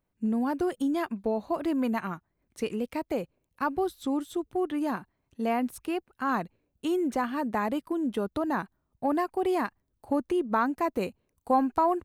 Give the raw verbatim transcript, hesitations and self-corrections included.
ᱱᱚᱶᱟ ᱫᱚ ᱤᱧᱟᱹᱜ ᱵᱚᱦᱚᱜ ᱨᱮ ᱢᱮᱱᱟᱜᱼᱟ ᱪᱮᱫ ᱞᱮᱠᱟᱛᱮ ᱟᱵᱚ ᱥᱩᱨᱼᱥᱩᱯᱩᱨ ᱨᱮᱭᱟᱜ ᱞᱮᱱᱰᱥᱠᱮᱯ ᱟᱨ ᱤᱧ ᱡᱟᱦᱟᱸ ᱫᱟᱨᱮ ᱠᱚᱧ ᱡᱚᱛᱚᱱᱼᱟ ᱚᱱᱟ ᱠᱚ ᱨᱮᱭᱟᱜ ᱠᱷᱚᱛᱤ ᱵᱟᱝ ᱠᱟᱛᱮ ᱠᱚᱢᱯᱟᱣᱩᱱᱰ